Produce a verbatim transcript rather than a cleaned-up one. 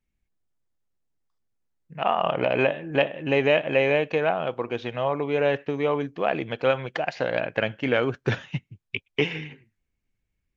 No, la, la, la, la idea, la idea es quedarme, porque si no lo hubiera estudiado virtual y me quedo en mi casa, tranquilo, a gusto.